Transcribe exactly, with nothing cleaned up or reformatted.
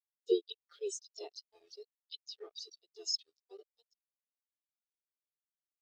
The increased debt burden interrupted industrial development.